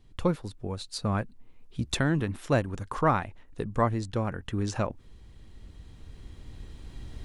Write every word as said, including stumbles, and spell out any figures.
Teufelsborst saw it. He turned and fled with a cry that brought his daughter to his help.